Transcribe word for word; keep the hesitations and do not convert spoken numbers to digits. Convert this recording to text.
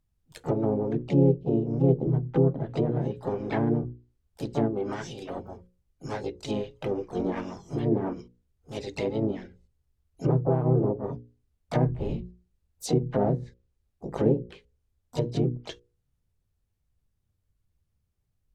Kono gitye ki ngec matut atika i kom dano ki jami ma ilubo ma gitye tung kunyanga me nam Mediterranean ma gwoko lobo Turkey, Cyprus, Greek, Egypt.